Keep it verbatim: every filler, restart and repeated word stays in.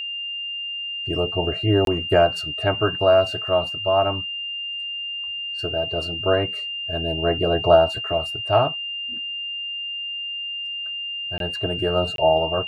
If you look over here, we've got some tempered glass across the bottom, so that doesn't break, and then regular glass across the top. And it's going to give us all of our